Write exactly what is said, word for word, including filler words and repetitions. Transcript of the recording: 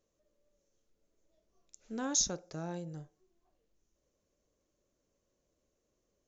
наша тайна